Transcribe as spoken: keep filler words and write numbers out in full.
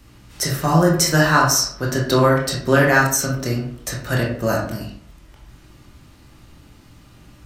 To fall into the house with the door to blurt out something, to put it bluntly.